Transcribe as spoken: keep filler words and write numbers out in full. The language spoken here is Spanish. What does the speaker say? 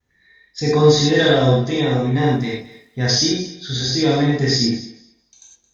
Se considera la doctrina dominante, y así sucesivamente si.